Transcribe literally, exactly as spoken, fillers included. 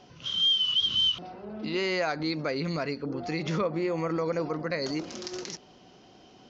ये आ गई भाई हमारी कबूतरी जो अभी उमर लोगों ने ऊपर बैठाई थी।